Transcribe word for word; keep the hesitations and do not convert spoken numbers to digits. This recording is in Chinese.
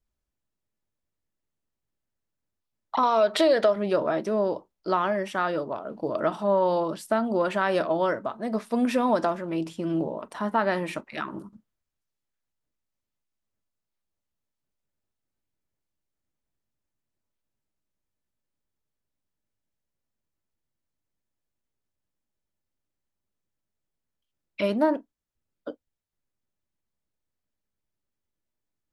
哦，这个倒是有哎，就狼人杀有玩儿过，然后三国杀也偶尔吧。那个风声我倒是没听过，它大概是什么样的？哎，那